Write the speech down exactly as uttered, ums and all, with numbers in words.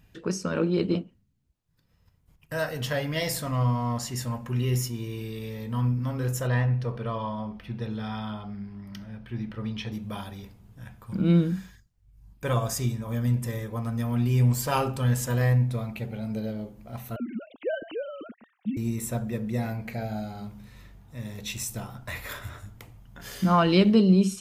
Per questo me lo chiedi. Eh, cioè, i miei sono, sì, sono pugliesi, non, non del Salento, però più, della, mm, più di provincia di Bari, ecco. Mm. Però sì, ovviamente quando andiamo lì un salto nel Salento, anche per andare a fare di sabbia bianca, eh, ci sta, ecco. No, lì è bellissimo.